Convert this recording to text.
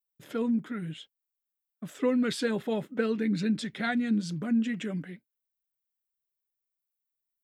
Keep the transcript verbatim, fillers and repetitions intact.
film crews. I've thrown myself off buildings into canyons, bungee jumping.